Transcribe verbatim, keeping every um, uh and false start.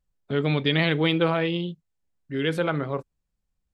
Entonces, como tienes el Windows ahí, yo creo que esa es la mejor